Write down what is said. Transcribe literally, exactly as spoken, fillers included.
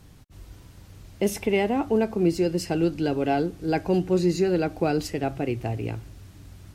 Es crearà una comissió de salut laboral, la composició de la qual serà paritària.